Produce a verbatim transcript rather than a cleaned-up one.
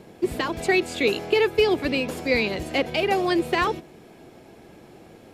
South Trade Street. Get a feel for the experience at eight oh one South